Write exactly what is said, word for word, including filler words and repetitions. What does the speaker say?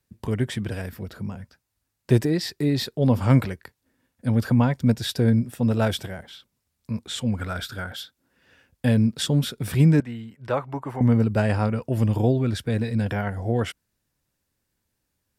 productiebedrijf wordt gemaakt. Dit is, is onafhankelijk en wordt gemaakt met de steun van de luisteraars. Sommige luisteraars. En soms vrienden die dagboeken voor me willen bijhouden of een rol willen spelen in een rare hoorspel.